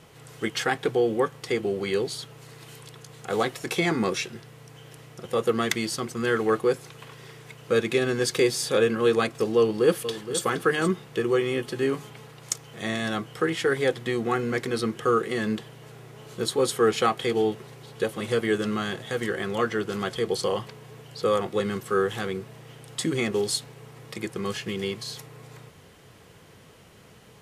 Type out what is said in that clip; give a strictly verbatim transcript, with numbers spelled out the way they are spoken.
retractable work table wheels. I liked the cam motion. I thought there might be something there to work with. But again, in this case, I didn't really like the low lift. It was fine for him, did what he needed to do. And I'm pretty sure he had to do one mechanism per end. This was for a shop table, definitely heavier than my heavier and larger than my table saw. So I don't blame him for having two handles to get the motion he needs.